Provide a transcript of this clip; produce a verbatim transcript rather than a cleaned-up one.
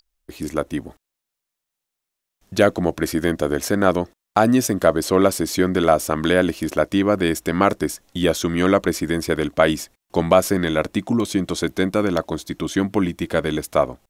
legislativo. Ya como presidenta del Senado, Áñez encabezó la sesión de la Asamblea Legislativa de este martes y asumió la presidencia del país, con base en el artículo ciento setenta de la Constitución Política del Estado.